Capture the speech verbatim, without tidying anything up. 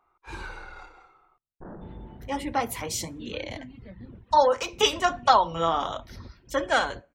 要去拜财神爷哦，我一听就懂了，真的。